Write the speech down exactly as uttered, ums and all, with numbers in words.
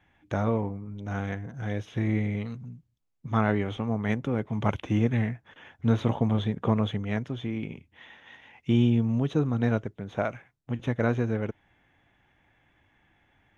dado a, a ese maravilloso momento de compartir eh, nuestros conoci- conocimientos y, y muchas maneras de pensar. Muchas gracias de verdad.